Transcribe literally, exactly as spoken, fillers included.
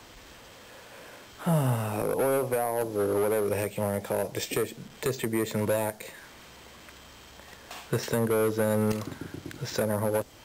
uh, oil valve, or whatever the heck you want to call it, distri distribution black. This thing goes in the center hole.